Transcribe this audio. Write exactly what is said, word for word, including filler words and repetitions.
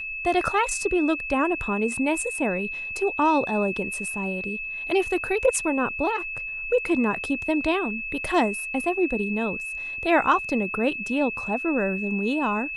that a class to be looked down upon is necessary to all elegant society, and if the crickets were not black, we could not keep them down, because, as everybody knows, they are often a great deal cleverer than we are,